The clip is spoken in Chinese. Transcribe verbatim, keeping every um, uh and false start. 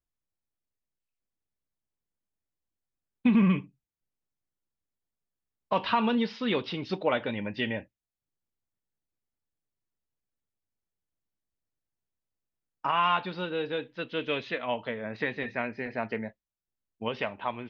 哦，他们是有亲自过来跟你们见面啊，就是这这这这这线，OK，线线上线上见面。我想他们